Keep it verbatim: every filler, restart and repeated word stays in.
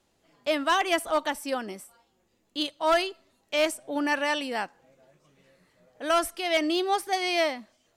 en varias ocasiones y hoy es una realidad. Los que venimos de